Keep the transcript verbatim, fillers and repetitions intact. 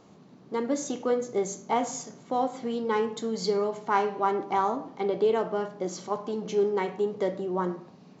Number sequence IS S four three nine two Zero five one L and Date of birth IS fourteen June nineteen thirty one